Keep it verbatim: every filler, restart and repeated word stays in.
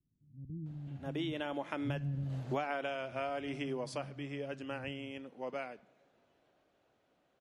نبينا محمد وعلى آله وصحبه أجمعين، وبعد.